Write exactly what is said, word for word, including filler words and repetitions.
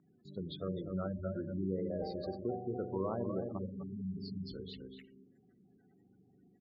Syntonic nine hundred U A S is equipped with a variety of high-frequency sensors.